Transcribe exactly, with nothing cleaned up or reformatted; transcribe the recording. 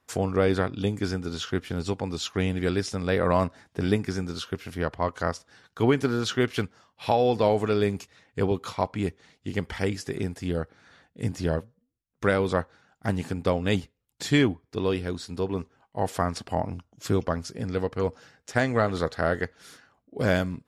fundraiser. Link is in the description. It's up on the screen. If you're listening later on, the link is in the description for your podcast. Go into the description, hold over the link. It will copy it. You can paste it into your into your browser and you can donate to the Lighthouse in Dublin or fan supporting food banks in Liverpool. ten grand is our target. Um,